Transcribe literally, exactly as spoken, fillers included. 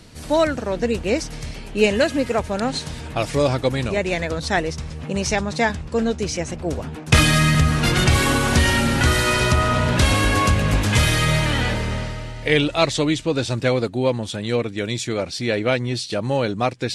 Paul Rodríguez, y en los micrófonos Alfredo Jacomino y Ariane González. Iniciamos ya con Noticias de Cuba. El arzobispo de Santiago de Cuba, Monseñor Dionisio García Ibáñez, llamó el martes